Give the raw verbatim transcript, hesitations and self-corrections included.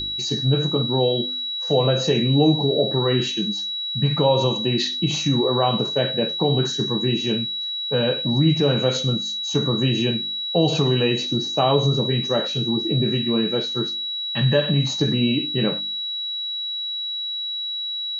significant role for, let's say, local operations because of this issue around the fact that conduct supervision, uh, retail investments supervision also relates to thousands of interactions with individual investors, and that needs to be, you know,